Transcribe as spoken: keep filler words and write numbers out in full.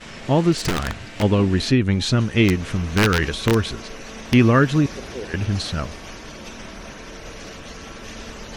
All this time, although receiving some aid from various sources, he largely supported himself.